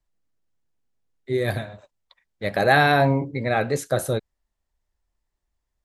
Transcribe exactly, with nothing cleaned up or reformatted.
Iya, ya kadang tinggal ada suka